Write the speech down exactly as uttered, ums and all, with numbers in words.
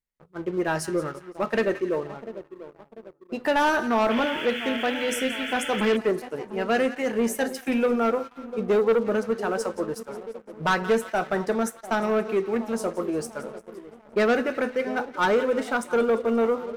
అంటే మీ రాశిలో ఉన్నాడు, వక్రగతిలో ఉన్నాడు. ఇక్కడ నార్మల్ వ్యక్తులు పనిచేసేకి కాస్త భయం తెలుస్తుంది. ఎవరైతే రీసెర్చ్ ఫీల్డ్ లో ఉన్నారో ఈ దేవగురు బృహస్పతి చాలా సపోర్ట్ ఇస్తాడు. భాగ్యస్థ పంచమ స్థానంలో కేతువు ఇట్లా సపోర్ట్ చేస్తాడు. ఎవరైతే ప్రత్యేకంగా ఆయుర్వేద శాస్త్రంలో ఉన్నారో